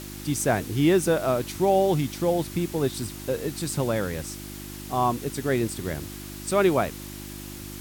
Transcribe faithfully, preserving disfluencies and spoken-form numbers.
Descent. He is a, a troll. He trolls people. It's just it's just hilarious. Um, it's a great Instagram. So anyway,